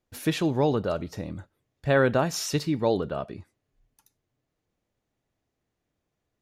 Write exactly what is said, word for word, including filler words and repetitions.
Official roller derby team: Paradise City Roller Derby.